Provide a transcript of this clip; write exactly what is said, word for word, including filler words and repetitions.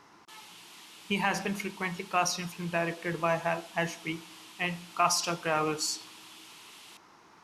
He has been frequently cast in films directed by Hal Ashby and Costa-Gavras.